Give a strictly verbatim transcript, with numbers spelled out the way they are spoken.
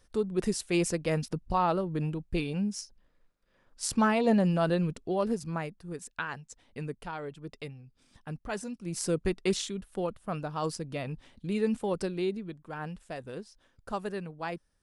stood with his face against the parlor window panes, smiling and nodding with all his might to his aunt in the carriage within. And presently Sir Pitt issued forth from the house again, leading forth a lady with grand feathers, covered in a white